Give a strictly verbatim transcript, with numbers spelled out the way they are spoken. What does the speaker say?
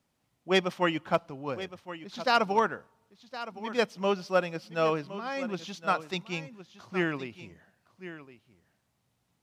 way before you cut the wood. Way before you it's cut just out of order. It's just out of order. Maybe that's Moses letting us Maybe know his Moses mind was just not thinking clearly here. Clearly here.